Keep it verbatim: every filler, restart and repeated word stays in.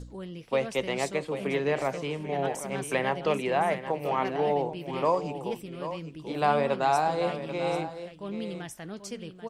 pues que tenga que sufrir de racismo en plena actualidad es como algo lógico. Y la verdad es que con mínima esta noche de